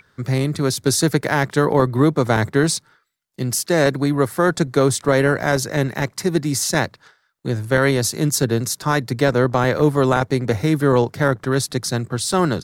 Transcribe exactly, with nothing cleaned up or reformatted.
campaign to a specific actor or group of actors. Instead, we refer to Ghostwriter as an activity set, with various incidents tied together by overlapping behavioral characteristics and personas.